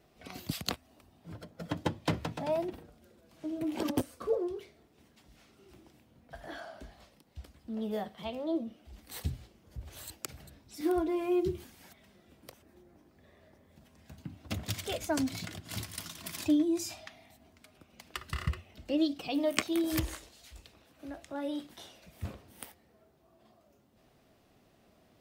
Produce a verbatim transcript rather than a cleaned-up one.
And it was called the penguin. So then get some cheese, any kind of cheese, not like